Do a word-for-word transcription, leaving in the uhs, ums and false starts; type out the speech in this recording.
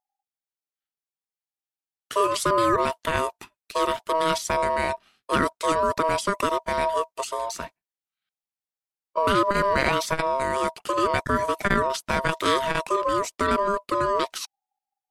Kiersimme yllättäen kiirehti mies sanomaan ja otti muutaman sokeripalan huppusiinsa. Näin mamma sanoo, jatkelimme kahvikaunistaa, vaikka ei häätelmi just ole muuttunut miksi.